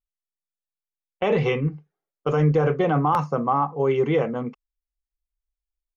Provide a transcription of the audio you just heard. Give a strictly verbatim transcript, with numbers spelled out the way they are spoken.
Er hyn, byddai'n derbyn y math yma o eiriau mewn